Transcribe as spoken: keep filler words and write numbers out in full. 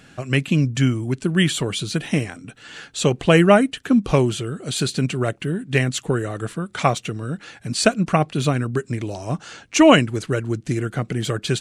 making do with the resources at hand. So playwright, composer, assistant director, dance choreographer, costumer, and set and prop designer Brittany Law joined with Redwood Theater Company's artistic